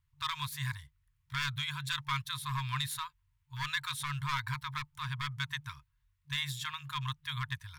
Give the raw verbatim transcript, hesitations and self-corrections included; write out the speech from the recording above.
ସତର ମସିହାରେ ପ୍ରାୟ ଦୁଇ ହଜାର ପାଞ୍ଚଶହ ମଣିଷ ଓ ଅନେକ ଷଣ୍ଢ ଆଘାତପ୍ରାପ୍ତ ହେବା ବ୍ୟତୀତ ତେଇଶ ଜଣଙ୍କ ମୃତ୍ୟୁ ଘଟିଥିଲା।